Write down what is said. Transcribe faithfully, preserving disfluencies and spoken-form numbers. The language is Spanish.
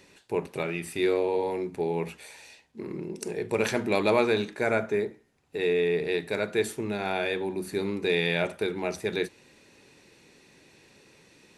por tradición, por... mm, eh, por ejemplo, hablabas del karate. Eh, el karate es una evolución de artes marciales